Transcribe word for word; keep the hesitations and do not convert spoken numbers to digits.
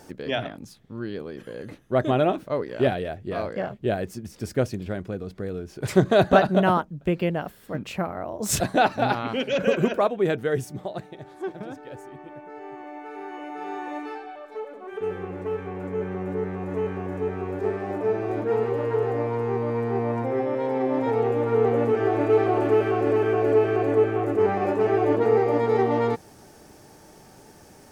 big yeah. hands, really big. Rachmaninoff? Oh yeah. Yeah, yeah, yeah. Oh, yeah. Yeah, it's it's disgusting to try and play those preludes. But not big enough for Charles. Nah. Who probably had very small hands. I'm just guessing.